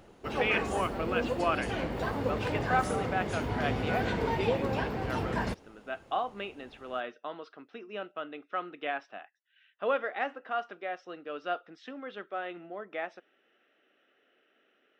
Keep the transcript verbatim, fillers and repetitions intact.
We're paying more for less water. Well, to get properly back on track, the actual issue with our road system is that all maintenance relies almost completely on funding from the gas tax. However, as the cost of gasoline goes up, consumers are buying more gas